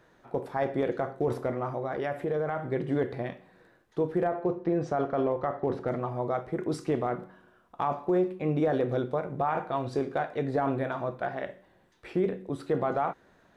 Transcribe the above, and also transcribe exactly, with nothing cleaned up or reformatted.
आपको five year का course करना होगा, या फिर अगर आप ग्रेजुएट हैं तो फिर आपको तीन साल का लॉ का कोर्स करना होगा। फिर उसके बाद आपको एक इंडिया लेवल पर बार काउंसिल का एग्ज़ाम देना होता है। फिर उसके बाद आप